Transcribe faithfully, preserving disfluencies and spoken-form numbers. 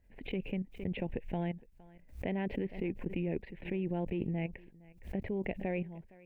the chicken and chop it fine. Then add to the soup with the yolks of three well-beaten eggs. Let all get very hot.